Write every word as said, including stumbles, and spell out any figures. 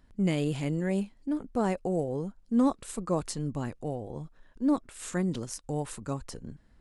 Nay, Henry, not by all, not forgotten by all, not friendless or forgotten.